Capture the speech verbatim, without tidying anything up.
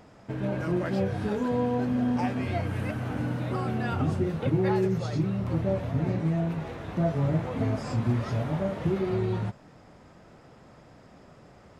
No question. I mean, oh no. I had a fight.